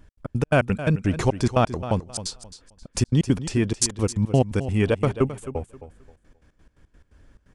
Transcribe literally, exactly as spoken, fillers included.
and there an entry caught his eye once, and he knew that he had discovered more than he had ever hoped for.